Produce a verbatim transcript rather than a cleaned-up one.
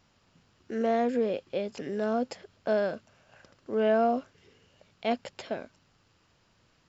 Mary is not a real actor.